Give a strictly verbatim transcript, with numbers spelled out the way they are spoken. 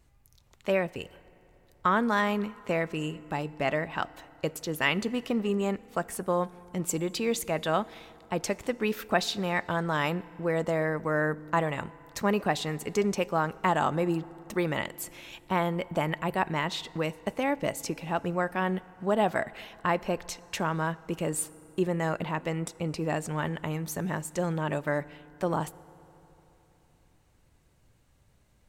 Therapy. Online therapy by BetterHelp. It's designed to be convenient, flexible, and suited to your schedule. I took the brief questionnaire online where there were, I don't know, twenty questions. It didn't take long at all, maybe three minutes. And then I got matched with a therapist who could help me work on whatever. I picked trauma because even though it happened in two thousand one, I am somehow still not over the loss